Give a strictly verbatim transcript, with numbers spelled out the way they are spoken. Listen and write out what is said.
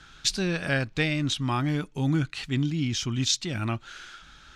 af dagens mange unge kvindelige soliststjerner